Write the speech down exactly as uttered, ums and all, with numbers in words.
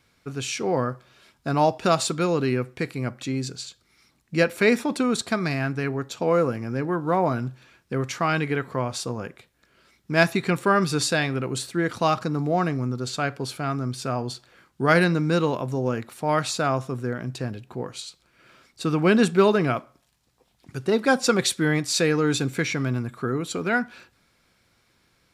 of the shore and all possibility of picking up Jesus. Yet faithful to his command, they were toiling and they were rowing. They were trying to get across the lake. Matthew confirms this, saying that it was three o'clock in the morning when the disciples found themselves right in the middle of the lake, far south of their intended course. So the wind is building up, but they've got some experienced sailors and fishermen in the crew, so they're